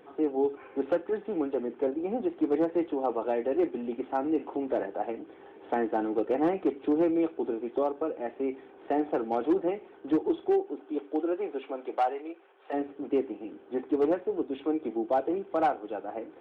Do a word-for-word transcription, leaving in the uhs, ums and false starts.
से वो जो सर्कल्स भी मुंजमद कर दिए हैं, जिसकी वजह से चूहा बगैर डरे बिल्ली के सामने घूमता रहता है। साइंसदानों का कहना है कि चूहे में कुदरती तौर पर ऐसे सेंसर मौजूद हैं जो उसको उसकी कुदरती दुश्मन के बारे में सेंस देती हैं, जिसकी वजह से वो दुश्मन की बू पाते ही फरार हो जाता है।